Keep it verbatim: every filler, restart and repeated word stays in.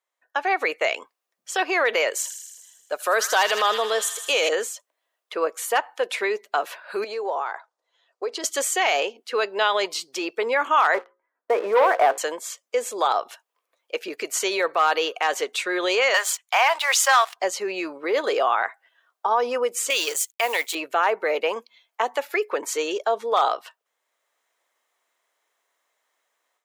of everything. So here it is. The first item on the list is to accept the truth of who you are, which is to say, to acknowledge deep in your heart that your essence is love. If you could see your body as it truly is and yourself as who you really are, all you would see is energy vibrating at the frequency of love.